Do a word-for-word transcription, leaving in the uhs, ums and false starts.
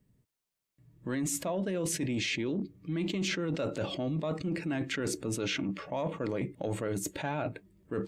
Reinstall the L C D shield, making sure that the home button connector is positioned properly over its pad.